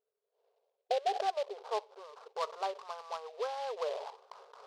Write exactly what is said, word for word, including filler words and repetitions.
Emeka no dey chop things but like moi moi well well.